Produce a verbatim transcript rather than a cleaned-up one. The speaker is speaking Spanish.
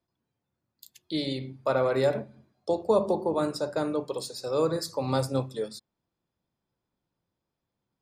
Y, para variar, poco a poco van sacando procesadores con más núcleos.